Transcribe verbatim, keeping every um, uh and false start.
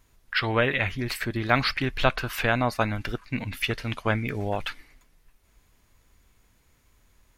Joel erhielt für die Langspielplatte ferner seinen dritten und vierten Grammy Award.